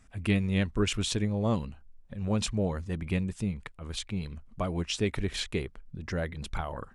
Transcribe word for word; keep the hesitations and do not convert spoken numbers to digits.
Again the Empress was sitting alone, and once more they began to think of a scheme by which they could escape the dragon's power.